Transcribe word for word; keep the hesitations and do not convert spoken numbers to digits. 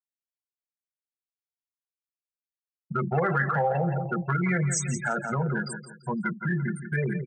The boy recalled the brilliance he had noticed on the previous day.